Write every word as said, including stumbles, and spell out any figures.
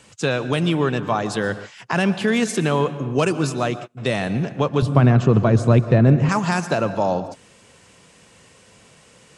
to when you were an advisor. And I'm curious to know what it was like then. What was financial advice like then? And how has that evolved?